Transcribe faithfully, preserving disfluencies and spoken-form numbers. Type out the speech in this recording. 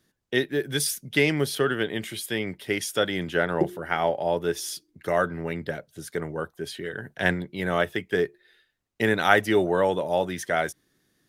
It, it, this game was sort of an interesting case study in general for how all this guard and wing depth is going to work this year. And, you know, I think that in an ideal world, all these guys